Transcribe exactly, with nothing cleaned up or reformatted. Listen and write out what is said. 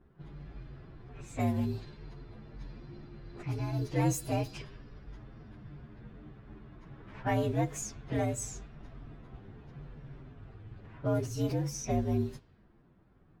seven, and plus that five x plus four zero seven